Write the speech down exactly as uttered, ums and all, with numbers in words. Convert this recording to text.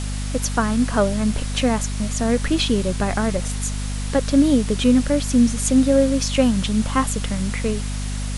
Its fine color and picturesqueness are appreciated by artists, but to me the juniper seems a singularly strange and taciturn tree.